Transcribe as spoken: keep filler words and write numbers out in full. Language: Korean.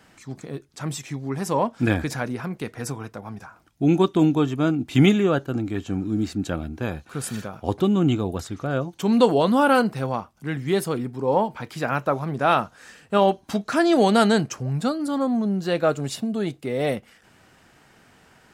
귀국해, 잠시 귀국을 해서 네. 그 자리에 함께 배석을 했다고 합니다. 온 것도 온 거지만 비밀리에 왔다는 게 좀 의미심장한데 그렇습니다. 어떤 논의가 오갔을까요? 좀 더 원활한 대화를 위해서 일부러 밝히지 않았다고 합니다. 어, 북한이 원하는 종전선언 문제가 좀 심도 있게